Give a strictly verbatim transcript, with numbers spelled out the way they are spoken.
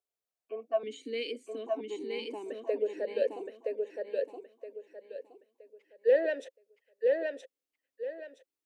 انت مش لاقي الصاحب مش لاقي الصاحب محتاجه لحد دلوقتي محتاجه لحد دلوقتي محتاجه لحد دلوقتي لا لا مش لا لا مش لا لا مش